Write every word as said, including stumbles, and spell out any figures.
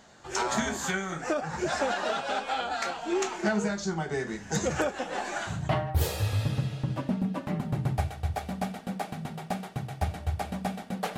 Too soon. That was actually my baby.